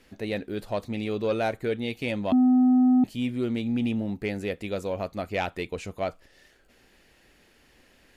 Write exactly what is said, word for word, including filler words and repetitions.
ilyen öt-hat millió dollár környékén van. Kívül még minimum pénzért igazolhatnak játékosokat.